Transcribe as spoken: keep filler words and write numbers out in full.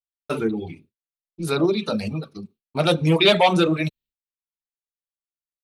ज़रूरी, ज़रूरी तो नहीं मतलब मतलब न्यूक्लियर बॉम्ब ज़रूरी नहीं